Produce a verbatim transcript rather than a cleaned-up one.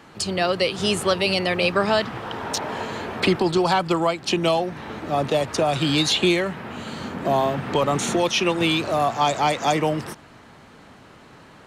To know that he's living in their neighborhood? People do have the right to know uh, that uh, he is here, uh, but unfortunately, uh, I, I, I don't